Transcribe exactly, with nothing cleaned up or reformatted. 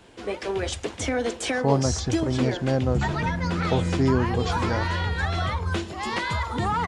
Make a wish, but tear the terrible φώναξε φρενιασμένος ο θείος βασιλιάς.